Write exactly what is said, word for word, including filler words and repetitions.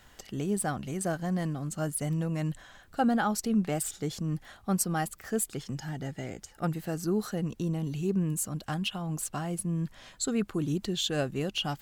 Leser und Leserinnen unserer Sendungen kommen aus dem westlichen und zumeist christlichen Teil der Welt und wir versuchen, ihnen Lebens- und Anschauungsweisen sowie politische, wirtschaftliche